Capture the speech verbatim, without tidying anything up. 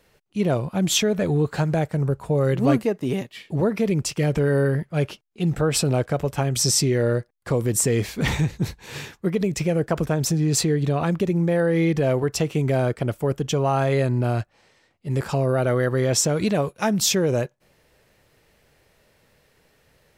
you know, I'm sure that we'll come back and record. We'll like, get the itch. We're getting together like in person a couple times this year, COVID safe. We're getting together a couple times this year. You know, I'm getting married. Uh, we're taking a kind of fourth of July and uh, in the Colorado area. So, you know, I'm sure that